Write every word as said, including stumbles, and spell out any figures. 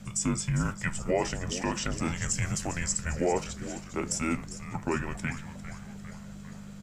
that says here, it gives washing instructions. As you can see, this one needs to be washed. That's it. We're probably going to take